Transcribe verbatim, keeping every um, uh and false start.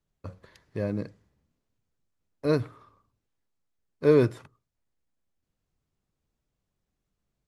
Yani eh, evet.